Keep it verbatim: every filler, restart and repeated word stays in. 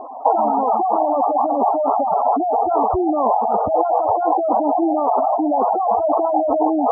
Argentino, el atacante argentino y la Copa Italia de